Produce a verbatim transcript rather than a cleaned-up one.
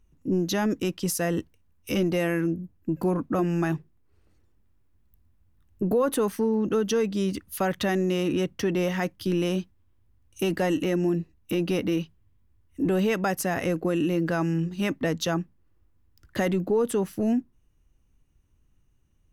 njam'e kisal e nder gurdom man. Goto fu ɗo jogi fartanne yettude hakkile e galɗe mun e geɗe do heɓata e golle ngam heɓda jam. Kadi goto fu